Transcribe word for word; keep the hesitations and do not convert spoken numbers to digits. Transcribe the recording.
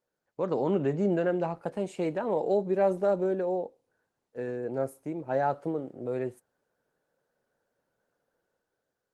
Bu arada onu dediğin dönemde hakikaten şeydi ama o biraz daha böyle o e, nasıl diyeyim hayatımın böyle